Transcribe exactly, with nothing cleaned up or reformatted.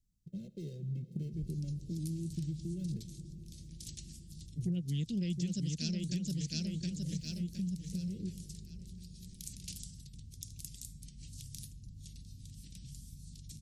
apa ya di create itu enam puluh tujuh puluhan deh. Itu lagunya tuh legend sampai sekarang kan sampai sekarang kan sampai sekarang kan sampai sekarang.